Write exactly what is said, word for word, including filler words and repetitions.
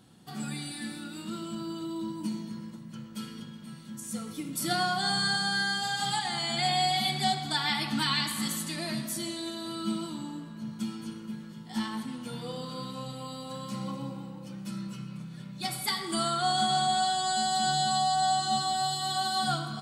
for you, so you don't end up like my sister too. I know, yes I know.